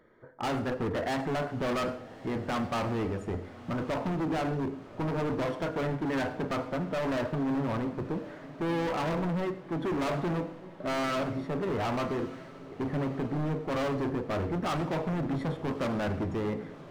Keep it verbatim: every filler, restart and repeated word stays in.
আজ দেখো এটা এক লাখ ডলার এর দাম পার হয়ে গেছে। মানে তখন যদি আমি কোনোভাবে দশটা কয়েন কিনে রাখতে পারতাম তাহলে এখন মনে হয় অনেক হতো। তো আমার মনে হয় প্রচুর লাভজনক হিসাবে আমাদের এখানে একটা বিনিয়োগ করাও যেতে পারে, কিন্তু আমি কখনোই বিশ্বাস করতাম না আর কি যে